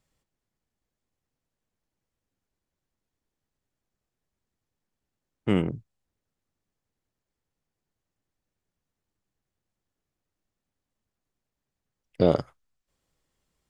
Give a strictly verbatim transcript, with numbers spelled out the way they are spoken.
Hum, ah,